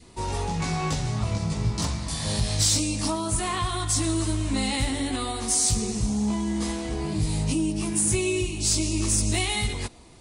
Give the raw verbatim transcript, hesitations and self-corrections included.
She calls out to the man on the street. He can see she's been